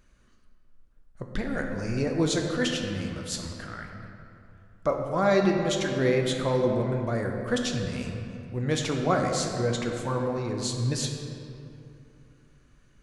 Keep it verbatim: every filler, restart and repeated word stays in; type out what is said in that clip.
Apparently, it was a Christian name of some kind. But why did Mister Graves call the woman by her Christian name when Mister Weiss addressed her formally as Missus